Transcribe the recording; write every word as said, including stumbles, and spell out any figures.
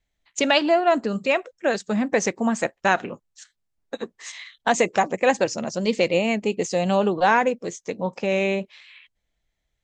Sí me aislé durante un tiempo, pero después empecé como a aceptarlo, aceptar de que las personas son diferentes y que estoy en un nuevo lugar y pues tengo que